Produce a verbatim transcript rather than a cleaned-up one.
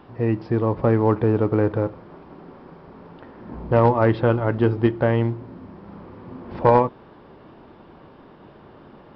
eight oh five voltage regulator. Now I shall adjust the time for